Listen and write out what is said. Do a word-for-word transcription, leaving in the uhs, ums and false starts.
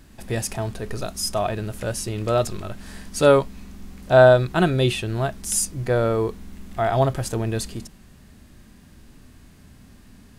F P S counter because that started in the first scene, but that doesn't matter. So um, animation, let's go. Alright, I want to press the Windows key.